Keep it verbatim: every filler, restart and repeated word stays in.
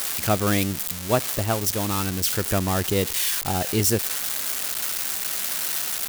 covering what the hell is going on in this crypto market. Uh, is it